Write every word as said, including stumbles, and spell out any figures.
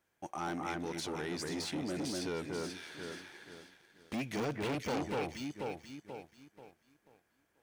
I'm able to raise these humans to be good people.